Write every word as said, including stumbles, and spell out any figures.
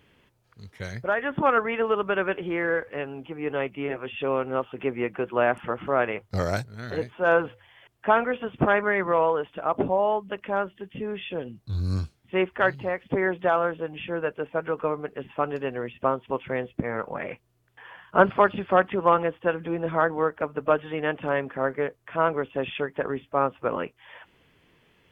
Okay. But I just want to read a little bit of it here and give you an idea of a show and also give you a good laugh for Friday. All right. All right. It says, Congress's primary role is to uphold the Constitution, mm-hmm. safeguard taxpayers' dollars, and ensure that the federal government is funded in a responsible, transparent way. Unfortunately, far too long, instead of doing the hard work of the budgeting on time, Congress has shirked that responsibility.